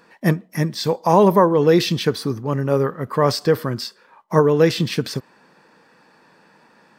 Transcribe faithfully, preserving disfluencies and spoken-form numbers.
And, and so all of our relationships with one another across difference are relationships of